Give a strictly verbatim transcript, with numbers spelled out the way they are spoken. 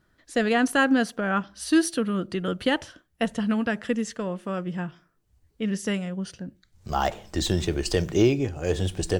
Så jeg vil gerne starte med at spørge, synes du, det er noget pjat, at der er nogen, der er kritiske over for, at vi har investeringer i Rusland? Nej, det synes jeg bestemt ikke, og jeg synes bestemt